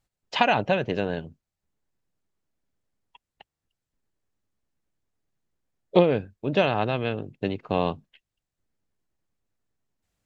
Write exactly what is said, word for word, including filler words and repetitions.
차를 안 타면 되잖아요. 네, 운전을 안 하면 되니까.